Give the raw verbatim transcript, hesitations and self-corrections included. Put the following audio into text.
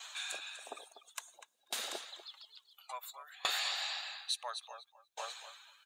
Muffler. Spark, spark, spark, spark.